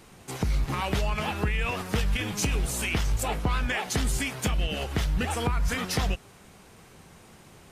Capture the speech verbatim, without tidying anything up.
I want them real thick and juicy, so find that juicy double. Mix-a-lot's in trouble.